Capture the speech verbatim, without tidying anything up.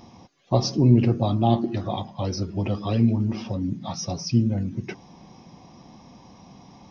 Fast unmittelbar nach ihrer Abreise wurde Raimund von Assassinen getötet.